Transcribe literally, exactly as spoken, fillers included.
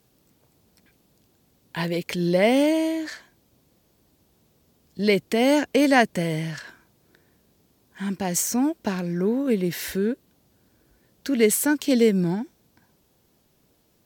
avec l'air, l'éther et la terre, en passant par l'eau et les feux, tous les cinq éléments,